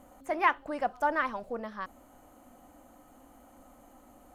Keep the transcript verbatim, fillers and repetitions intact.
ฉันอยากคุยกับเจ้านายของคุณนะคะ